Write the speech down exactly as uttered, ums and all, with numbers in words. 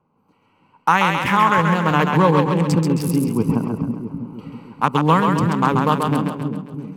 I encounter him and I grow in intimacy with him. I've learned him. I love him.